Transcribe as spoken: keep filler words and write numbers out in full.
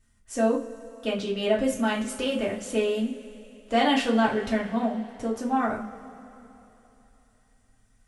So Genji made up his mind to stay there, saying, "Then I shall not return home till tomorrow."